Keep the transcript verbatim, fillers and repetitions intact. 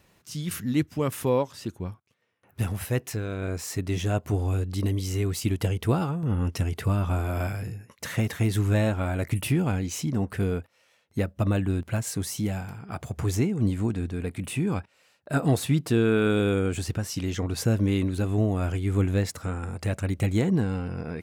les points forts, c'est quoi ? Ben en fait, euh, c'est déjà pour euh, dynamiser aussi le territoire, hein, un territoire euh, très très ouvert à la culture hein, ici, donc il euh, y a pas mal de place aussi à, à proposer au niveau de, de la culture. Euh, ensuite, euh, je ne sais pas si les gens le savent, mais nous avons à Rieux-Volvestre un théâtre à l'italienne euh,